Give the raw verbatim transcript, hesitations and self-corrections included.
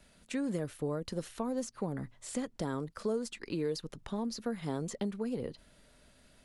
Drew, therefore, to the farthest corner, sat down, closed her ears with the palms of her hands, and waited.